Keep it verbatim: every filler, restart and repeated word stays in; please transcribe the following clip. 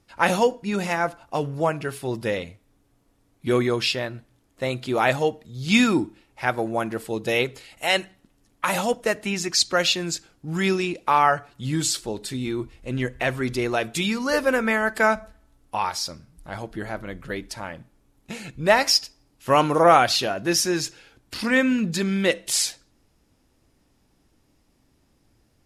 I hope you have a wonderful day. Yo-Yo Shen, thank you. I hope you have a wonderful day. And I hope that these expressions really are useful to you in your everyday life. Do you live in America? Awesome. I hope you're having a great time. Next, from Russia, this is Primdmit.